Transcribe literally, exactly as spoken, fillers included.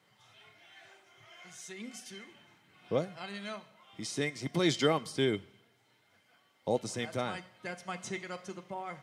He sings too? What? How do you know? He sings. He plays drums too. All at the same that's time. My, that's my ticket up to the bar.